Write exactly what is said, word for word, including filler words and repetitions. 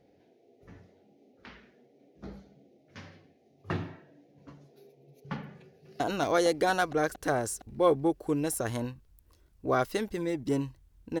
na ɔyɛ Ghana Black Stars ball boku ne sahen wa fempem ebien na